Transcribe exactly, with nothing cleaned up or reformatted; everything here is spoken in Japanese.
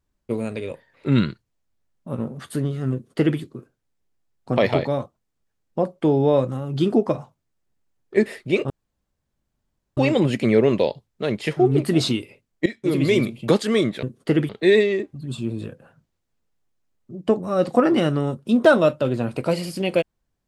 局なんだけど、うん。あの、普通にあのテレビ局かはいはい。なとか、あとはな、銀行か。え、銀あの、行今の時期によるんだ。何地方三銀行？菱、え、うん、三菱、メイン、ガ三菱、チメインじゃん。テレビ、ええ三菱 ユーエフジェー と、あ、これね、あの、インターンがあったわけじゃなくて、会社説明会